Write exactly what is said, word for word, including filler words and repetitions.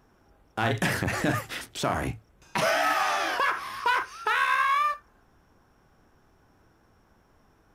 I... Sorry.